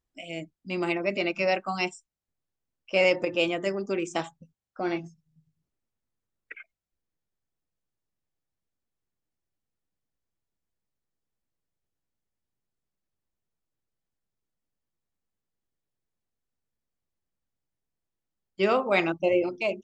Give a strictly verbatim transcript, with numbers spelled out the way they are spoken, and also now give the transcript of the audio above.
Eh, me imagino que tiene que ver con eso, que de pequeña te culturizaste con eso. Yo, bueno, te digo que